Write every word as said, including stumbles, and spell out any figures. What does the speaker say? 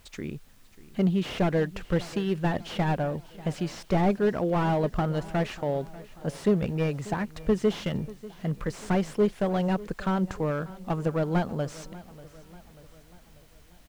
and he shuddered to perceive that shadow as he staggered a while upon the threshold, assuming the exact position and precisely filling up the contour of the relentless